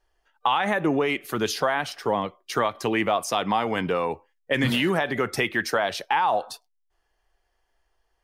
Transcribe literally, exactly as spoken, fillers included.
I had to wait for the trash truck truck to leave outside my window, and then you had to go take your trash out.